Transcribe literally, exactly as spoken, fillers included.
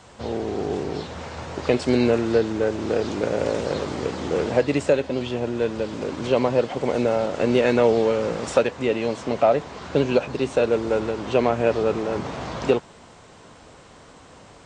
وكنتمنى هذه الرساله كنوجهها للجماهير بحكم ان اني انا والصديق ديالي يونس المنقاري كنوجه واحد الرساله للجماهير ديال